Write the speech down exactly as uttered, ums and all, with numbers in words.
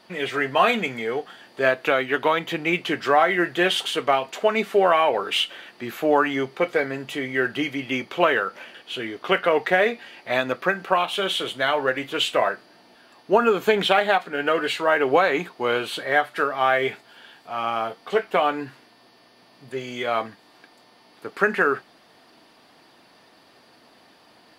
is reminding you that uh, you're going to need to dry your discs about twenty-four hours before you put them into your D V D player. So you click OK, and the print process is now ready to start. One of the things I happened to notice right away was after I uh, clicked on the, um, the printer